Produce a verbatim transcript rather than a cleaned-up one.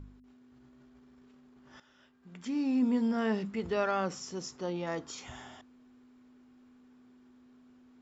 Где именно, пидарас, состоять?